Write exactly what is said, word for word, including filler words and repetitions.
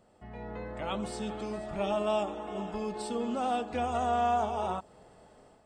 Kam si tu prala bucu naga?